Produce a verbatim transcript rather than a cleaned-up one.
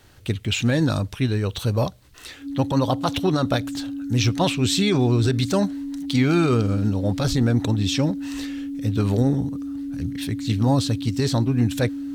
quelques semaines, à un prix d'ailleurs très bas. Donc on n'aura pas trop d'impact. Mais je pense aussi aux habitants qui, eux, euh, n'auront pas ces mêmes conditions et devront effectivement s'acquitter sans doute d'une facture.